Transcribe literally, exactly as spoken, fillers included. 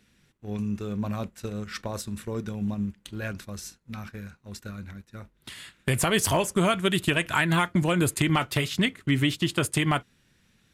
Und äh, man hat äh, Spaß und Freude und man lernt was nachher aus der Einheit, ja. Jetzt habe ich es rausgehört, würde ich direkt einhaken wollen, das Thema Technik, wie wichtig das Thema